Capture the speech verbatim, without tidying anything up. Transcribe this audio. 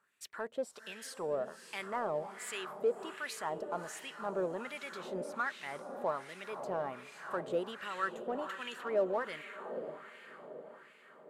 Purchased in-store. And now, save fifty percent on the Sleep Number limited edition smart bed for a limited time. For J D Power twenty twenty-three award